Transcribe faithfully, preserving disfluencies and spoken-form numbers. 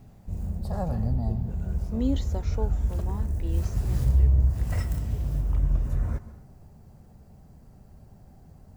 Мир сошел с ума, песня.